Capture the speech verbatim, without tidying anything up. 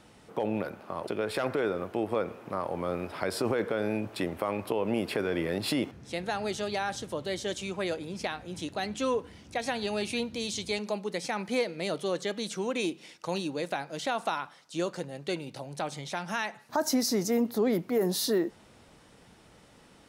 功能啊，这个相对人的部分，那我们还是会跟警方做密切的联系。嫌犯未收押是否对社区会有影响，引起关注。加上严维勋第一时间公布的相片没有做遮蔽处理，恐以违反儿少法，极有可能对女童造成伤害。他其实已经足以辨识。